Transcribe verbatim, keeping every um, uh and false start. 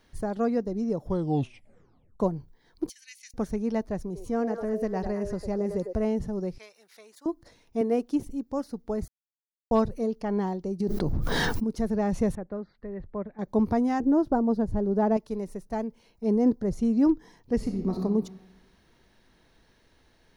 desarrollo de videojuegos con. Muchas gracias por seguir la transmisión a través de las redes sociales de Prensa U D G en Facebook, en X y por supuesto por el canal de YouTube. Muchas gracias a todos ustedes por acompañarnos. Vamos a saludar a quienes están en el Presidium. Recibimos con mucho